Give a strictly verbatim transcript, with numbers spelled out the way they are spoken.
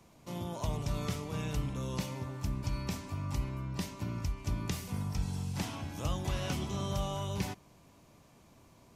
On her window, the wind blows.